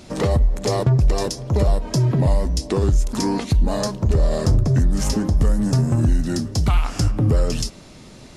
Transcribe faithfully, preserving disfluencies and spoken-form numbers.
Tap, tap, tap, tap, мотай скручь, мадак. И нас никто не увидит, даже